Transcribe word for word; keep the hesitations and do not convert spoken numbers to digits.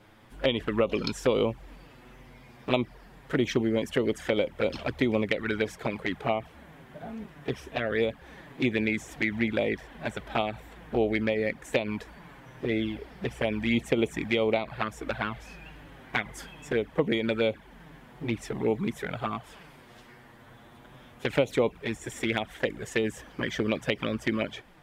only for rubble and soil. And I'm pretty sure we won't struggle to fill it, but I do want to get rid of this concrete path. Um, this area either needs to be relaid as a path, or we may extend the this end, the utility, the old outhouse at the house, out to probably another metre or metre and a half. So first job is to see how thick this is, make sure we're not taking on too much.